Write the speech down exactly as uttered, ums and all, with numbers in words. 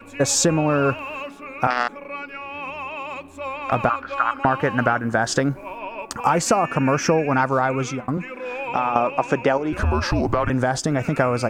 a similar uh, about the stock market and about investing. I saw a commercial whenever I was young, uh, a Fidelity commercial about investing. I think I was like